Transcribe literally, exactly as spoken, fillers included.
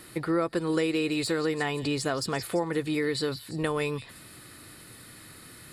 I grew up in the late eighties, early nineties. That was my formative years of knowing